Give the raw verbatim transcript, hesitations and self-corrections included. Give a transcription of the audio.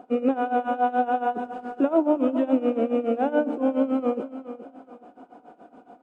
لهم جنات